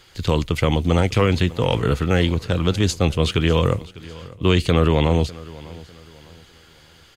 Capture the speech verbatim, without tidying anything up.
talet och framåt, men han klarade inte riktigt av det, för den här gick åt helvete, visste han inte vad han skulle göra. Då gick han och rånade oss.